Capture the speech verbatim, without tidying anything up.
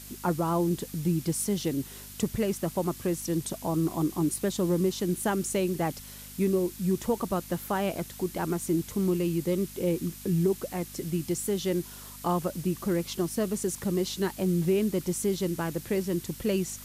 around the decision to place the former president on, on, on special remission. Some saying that, you know, you talk about the fire at Kutamasintumule, you then uh, look at the decision of the Correctional Services Commissioner and then the decision by the president to place